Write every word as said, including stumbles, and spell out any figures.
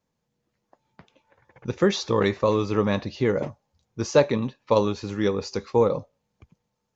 The first story follows the romantic hero; the second follows his realistic foil.